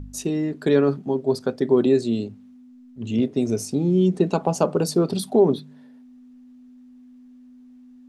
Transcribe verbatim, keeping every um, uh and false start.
você criando algumas categorias de, de itens assim e tentar passar por esses outros cômodos.